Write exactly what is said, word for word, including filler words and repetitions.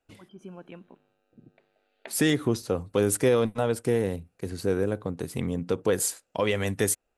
muchísimo tiempo. Sí, justo. Pues es que una vez que, que sucede el acontecimiento, pues obviamente sí.